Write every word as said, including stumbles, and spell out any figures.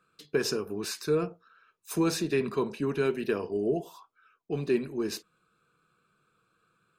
besser wusste, fuhr sie den Computer wieder hoch, um den U S